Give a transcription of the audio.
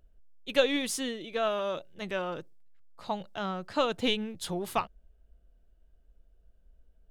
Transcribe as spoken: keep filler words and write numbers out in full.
一个浴室，一个那个空呃客厅、厨房。